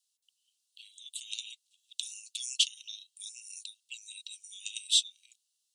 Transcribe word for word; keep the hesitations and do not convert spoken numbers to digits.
如果佢喺股東金聚路搵到便利店買汽水